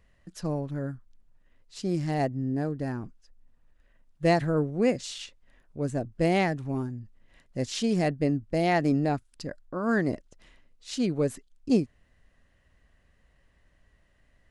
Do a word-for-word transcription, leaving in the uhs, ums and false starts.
told her she had no doubt that her wish was a bad one, that she had been bad enough to earn it. She was equal.